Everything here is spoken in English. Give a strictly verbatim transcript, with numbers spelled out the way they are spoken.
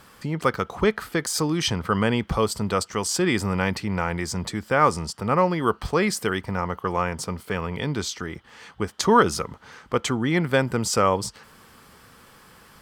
seemed like a quick-fix solution for many post-industrial cities in the nineteen nineties and two thousands to not only replace their economic reliance on failing industry with tourism, but to reinvent themselves